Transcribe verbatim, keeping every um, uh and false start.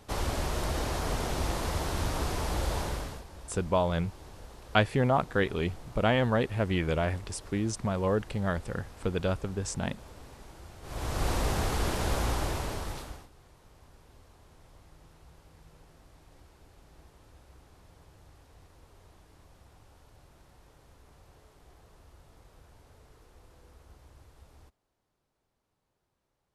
Said Balin, I fear not greatly, but I am right heavy that I have displeased my lord King Arthur for the death of this knight.